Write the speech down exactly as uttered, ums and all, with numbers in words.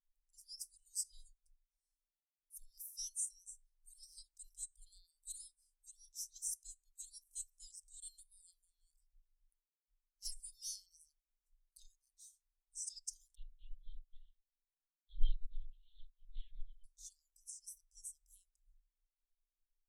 Because once we lose hope from offenses, we don't hope in people no more. We don't, we don't trust people. We don't think there's good in the world no more. Every man is garbage. We start talking about love now. You're never going to be happy married in a joke. It's just a piece of paper.